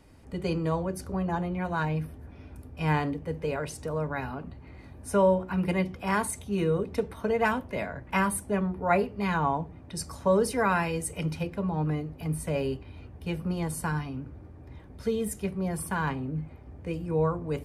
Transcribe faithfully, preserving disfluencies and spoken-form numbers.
that they know what's going on in your life and that they are still around. So I'm gonna ask you to put it out there. Ask them right now, just close your eyes and take a moment and say, give me a sign. Please give me a sign that you're with